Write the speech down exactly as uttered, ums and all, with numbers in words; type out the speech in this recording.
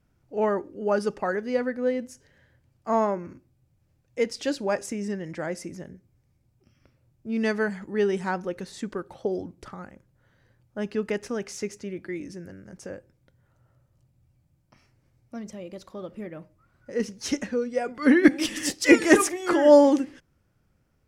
or was a part of the Everglades, um, it's just wet season and dry season. You never really have like a super cold time. Like you'll get to like sixty degrees and then that's it. Let me tell you, it gets cold up here though. It's, oh yeah, bro. It gets cold.